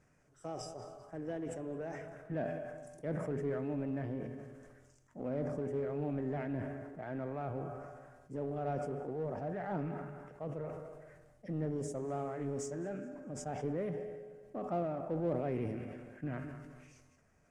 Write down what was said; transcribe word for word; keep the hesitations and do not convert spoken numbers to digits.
خاصة، هل ذلك مباح؟ لا، يدخل في عموم النهي ويدخل في عموم اللعنة، لعن الله زوارات القبور، هذا عام، قبر النبي صلى الله عليه وسلم وصاحبيه وقبور غيرهم. نعم.